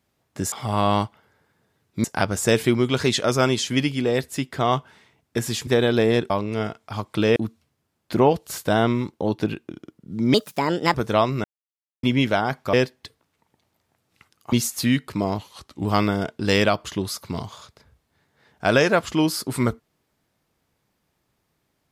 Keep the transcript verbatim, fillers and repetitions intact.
dass eben sehr viel möglich ist. Also hatte ich eine schwierige Lehrzeit gehabt. Es ist mit dieser Lehre gegangen, habe gelernt und trotzdem oder mit dem nebendran in meinen Weg gelernt, mein Zeug gemacht und habe einen Lehrabschluss gemacht. Ein Lehrabschluss auf einem